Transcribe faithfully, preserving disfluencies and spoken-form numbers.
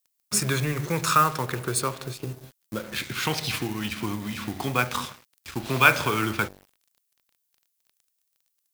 C'est devenu une contrainte en quelque sorte aussi. Bah, je pense qu'il faut, il faut, il faut combattre. Il faut combattre le fait